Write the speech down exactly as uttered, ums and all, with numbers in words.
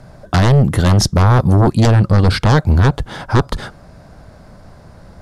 eingrenzbar, wo ihr dann eure Stärken habt, habt